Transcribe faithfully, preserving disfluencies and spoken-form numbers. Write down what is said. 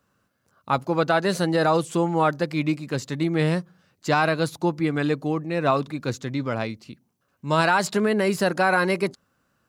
آپ کو بتا دیں سنجے راؤت سوموار تک ای ڈی کی کسٹڈی میں ہے۔ چار اگست کو P M L a court نے راؤت کی کسٹڈی بڑھائی تھی۔ مہاراشٹر میں نئی سرکار آنے کے